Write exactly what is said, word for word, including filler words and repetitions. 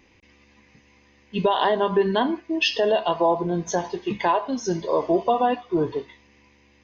Die bei einer benannten Stelle erworbenen Zertifikate sind europaweit gültig.